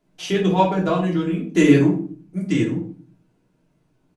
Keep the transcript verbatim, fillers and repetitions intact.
cheio do Robert Downey júnior inteiro, inteiro.